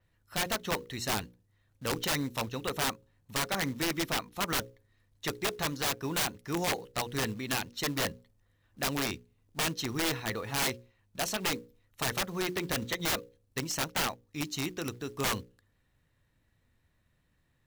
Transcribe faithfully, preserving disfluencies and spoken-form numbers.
khai thác trộm thủy sản, đấu tranh phòng chống tội phạm và các hành vi vi phạm pháp luật, trực tiếp tham gia cứu nạn cứu hộ tàu thuyền bị nạn trên biển. Đảng ủy, Ban Chỉ huy Hải đội hai đã xác định phải phát huy tinh thần trách nhiệm, tính sáng tạo, ý chí tự lực tự cường,